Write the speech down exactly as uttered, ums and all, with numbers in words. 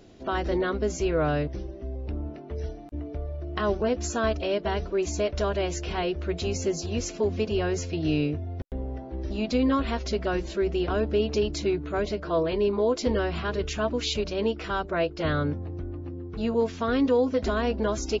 by the number zero. Our website airbag reset dot S K produces useful videos for you. You do not have to go through the O B D two protocol anymore to know how to troubleshoot any car breakdown. You will find all the diagnostic